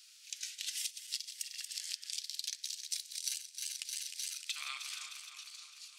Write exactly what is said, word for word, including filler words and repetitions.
top.